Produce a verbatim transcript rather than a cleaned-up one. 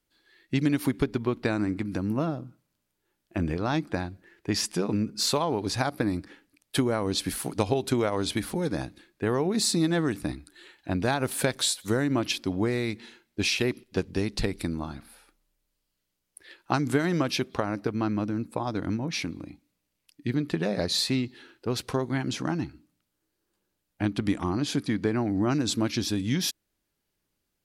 Even if we put the book down and give them love, and they like that, they still saw what was happening two hours before, the whole two hours before that. They're always seeing everything. And that affects very much the way, the shape that they take in life. I'm very much a product of my mother and father emotionally. Even today, I see those programs running. And to be honest with you, they don't run as much as they used to.